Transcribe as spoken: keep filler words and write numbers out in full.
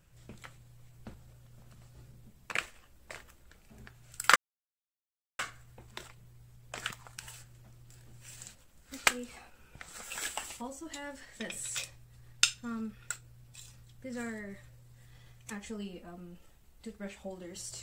We also have this. Um, these are actually um, toothbrush holders